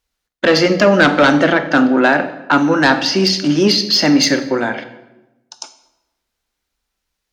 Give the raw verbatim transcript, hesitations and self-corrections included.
Presenta una planta rectangular amb un absis llis semicircular.